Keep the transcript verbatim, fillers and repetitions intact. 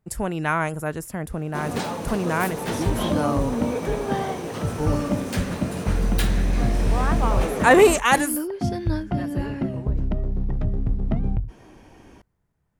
twenty-nine because I just turned twenty-nine, twenty-nine a few years ago. Well, I've always I mean, I just...